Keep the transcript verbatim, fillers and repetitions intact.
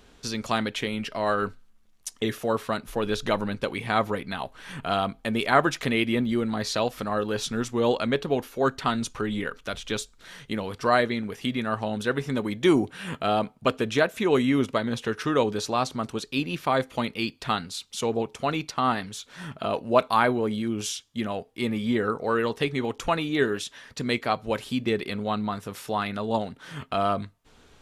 in climate change are a forefront for this government that we have right now. Um, and the average Canadian, you and myself and our listeners, will emit about four tons per year. That's just, you know, with driving, with heating our homes, everything that we do. Um, but the jet fuel used by Mister Trudeau this last month was eighty-five point eight tons. So about twenty times uh, what I will use, you know, in a year, or it'll take me about twenty years to make up what he did in one month of flying alone. Um,